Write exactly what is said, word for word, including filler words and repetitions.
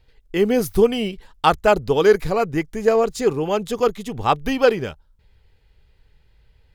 MS Dhoni আর তাঁর দলের খেলা দেখতে যাওয়ার চেয়ে রোমাঞ্চকর কিছু ভাবতেই পারি না!